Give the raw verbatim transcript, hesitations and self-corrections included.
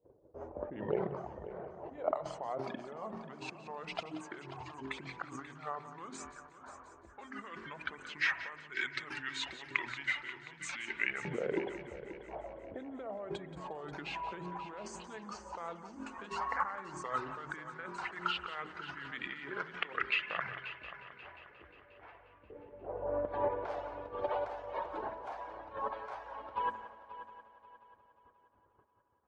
Prima. Wie erfahrt ihr, welche Neustarts ihr wirklich gesehen haben müsst und hört noch dazu spannende Interviews rund um die Film- und Serienwelt. In der heutigen Folge spricht Wrestling-Star Ludwig Kaiser über den Netflix-Start der W W E in Deutschland.